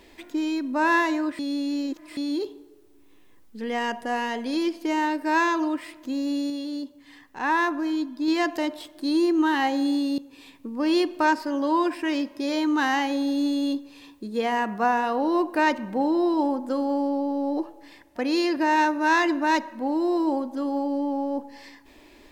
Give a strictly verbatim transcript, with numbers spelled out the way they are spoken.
Шкибаюшки, взлетались галушки, а вы, деточки мои, вы послушайте мои, я баукать буду, приговаривать буду.